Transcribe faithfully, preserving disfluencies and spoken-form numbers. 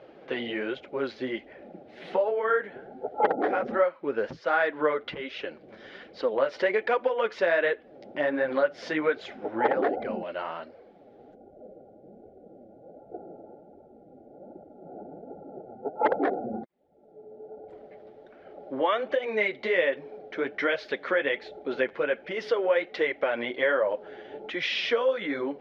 they used was the forward katra with a side rotation. So let's take a couple looks at it, and then let's see what's really going on. One thing they did to address the critics was they put a piece of white tape on the arrow to show you